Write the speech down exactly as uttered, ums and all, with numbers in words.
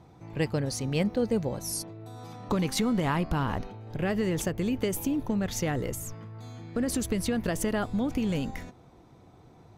reconocimiento de voz, conexión de iPad, radio del satélite sin comerciales, una suspensión trasera Multilink,